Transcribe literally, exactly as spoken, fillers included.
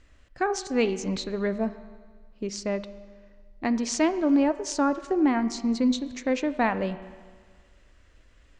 "Cast these into the river," he said, "and descend on the other side of the mountains into the Treasure Valley."